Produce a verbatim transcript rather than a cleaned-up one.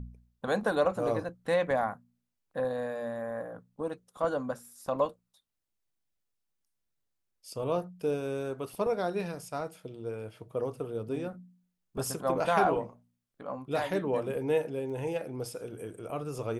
طب انت جربت قبل كده اه. تتابع آه كرة قدم بس صالات؟ صلاة آه، بتفرج عليها ساعات في ال- في القنوات الرياضية، بس بس بتبقى بتبقى ممتعة قوي، حلوة. بتبقى لا، ممتعة حلوة، جدا. لأن لأن هي المس... ال- ال- الأرض صغيرة.